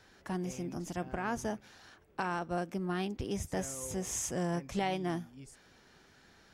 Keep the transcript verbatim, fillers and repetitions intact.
kann es in unserer Brasa, aber gemeint ist, dass es äh, kleiner